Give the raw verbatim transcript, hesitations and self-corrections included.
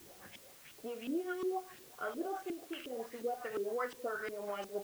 give you a little sneak peek into what the rewards program was with